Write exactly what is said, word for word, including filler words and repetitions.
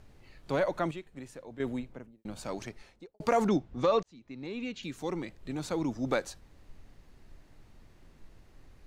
To je okamžik, kdy se objevují první dinosauři. Ti opravdu velcí, ty největší formy dinosaurů vůbec,